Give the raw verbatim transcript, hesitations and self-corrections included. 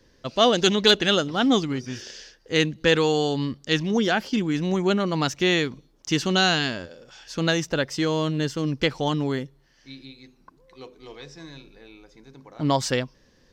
pava, entonces nunca la tenía en las manos, güey. Sí. En, pero es muy ágil, güey, es muy bueno, nomás que si es una, es una distracción, es un quejón, güey. ¿Y, y lo, lo ves en, el, en la siguiente temporada? No sé.